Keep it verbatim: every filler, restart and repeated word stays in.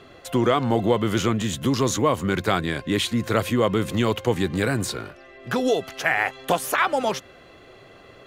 która mogłaby wyrządzić dużo zła w Myrtanie, jeśli trafiłaby w nieodpowiednie ręce. Głupcze! To samo moż...